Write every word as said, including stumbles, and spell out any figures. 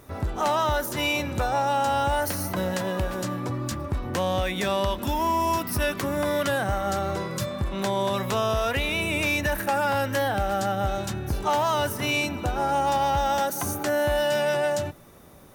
از این بسته با یاقوت گونه‌ات، مروارید خنده‌ات، از این بسته